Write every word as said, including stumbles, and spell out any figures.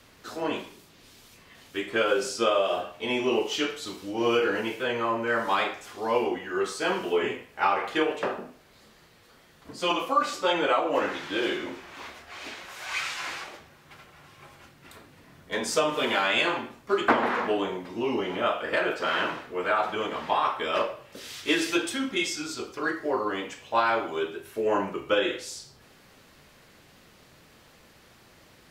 clean, because uh, any little chips of wood or anything on there might throw your assembly out of kilter. So the first thing that I wanted to do, and something I am pretty comfortable in gluing up ahead of time without doing a mock-up, is the two pieces of three-quarter inch plywood that form the base.